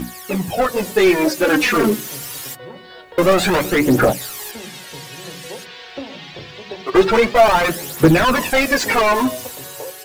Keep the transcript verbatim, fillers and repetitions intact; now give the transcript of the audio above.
important things that are true for those who have faith in Christ. Verse twenty-five, but now that faith has come,